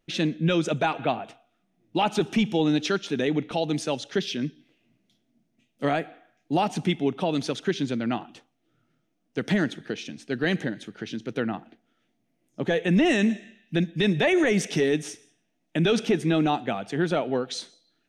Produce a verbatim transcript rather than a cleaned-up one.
knows about God. Lots of people in the church today would call themselves Christian, all right? Lots of people would call themselves Christians and they're not. Their parents were Christians, their grandparents were Christians, but they're not. Okay, and then, then, then they raise kids and those kids know not God. So here's how it works.